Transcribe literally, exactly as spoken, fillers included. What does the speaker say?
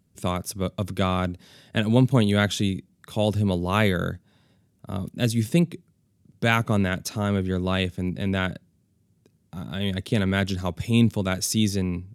thoughts of, of God. And at one point, you actually called him a liar. Uh, as you think back on that time of your life and, and that, I mean, I can't imagine how painful that season